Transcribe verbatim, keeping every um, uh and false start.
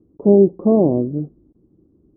konkav